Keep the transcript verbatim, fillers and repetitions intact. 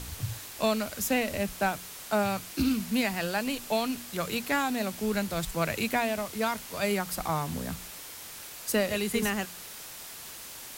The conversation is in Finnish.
on se, että ö, miehelläni on jo ikää, meillä on kuudentoista vuoden ikäero, Jarkko ei jaksa aamuja. Se, Eli sinä her-